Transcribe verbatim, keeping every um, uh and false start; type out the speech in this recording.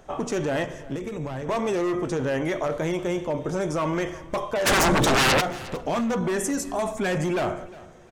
पूछे जाएं, लेकिन वाइवा में जरूर पूछे जाएंगे और कहीं कहीं कंपटीशन एग्जाम में पक्का पूछा जाएगा। तो on the basis of flagella,